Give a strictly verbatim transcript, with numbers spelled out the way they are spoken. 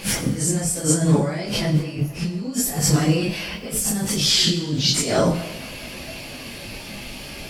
business doesn't work and they use that money, it's not a huge deal.